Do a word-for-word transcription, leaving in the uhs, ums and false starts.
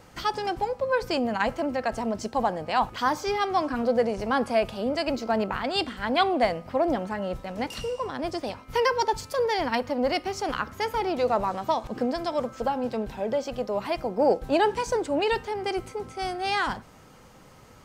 사주면 뽕 뽑을 수 있는 아이템들까지 한번 짚어봤는데요. 다시 한번 강조드리지만 제 개인적인 주관이 많이 반영된 그런 영상이기 때문에 참고만 해주세요. 생각보다 추천드리는 아이템들이 패션 액세서리류가 많아서 금전적으로 부담이 좀 덜 되시기도 할 거고, 이런 패션 조미료템들이 튼튼해야